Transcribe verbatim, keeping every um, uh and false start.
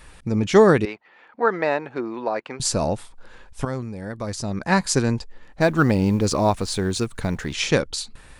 The majority were men who, like himself, thrown there by some accident, had remained as officers of country ships.